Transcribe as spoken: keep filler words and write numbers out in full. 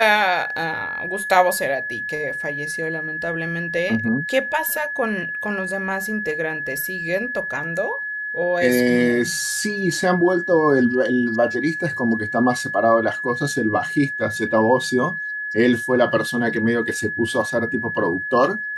a, a Gustavo Cerati, que falleció lamentablemente. Ujú. ¿Qué pasa con, con los demás integrantes? ¿Siguen tocando? ¿O es Eh, como... sí, se han vuelto, el, el baterista es como que está más separado de las cosas, el bajista, Zeta Bosio, él fue la persona que medio que se puso a ser tipo productor.